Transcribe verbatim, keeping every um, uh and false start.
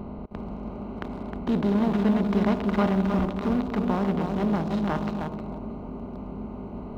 Die Demo findet direkt vor dem Produktionsgebäude des Senders statt.